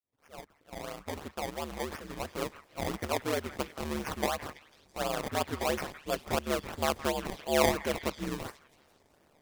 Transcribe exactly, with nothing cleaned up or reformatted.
focus on one motion myself. Uh, you can operate the system with smart, uh, smart devices like tablets, smartphones, or desktop use.